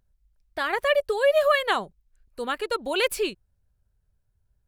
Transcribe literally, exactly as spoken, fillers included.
তাড়াতাড়ি তৈরি হয়ে নাও! তোমাকে তো বলেছি।